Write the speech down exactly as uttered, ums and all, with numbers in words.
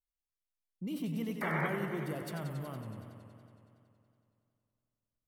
N'ihi gịnị ka mbara igwe ji acha anụnụ anụnụ?